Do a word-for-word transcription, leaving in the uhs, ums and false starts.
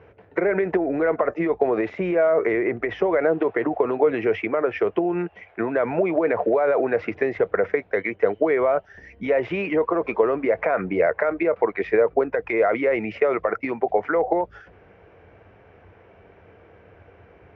Realmente un gran partido, como decía, eh, empezó ganando Perú con un gol de Yoshimar Yotun, en una muy buena jugada, una asistencia perfecta de Cristian Cueva, y allí yo creo que Colombia cambia, cambia porque se da cuenta que había iniciado el partido un poco flojo,